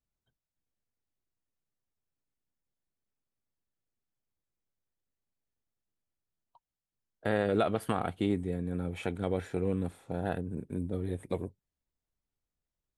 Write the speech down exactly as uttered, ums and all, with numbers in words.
آه لا، بسمع اكيد، يعني انا بشجع برشلونة في الدوريات الاوروبية.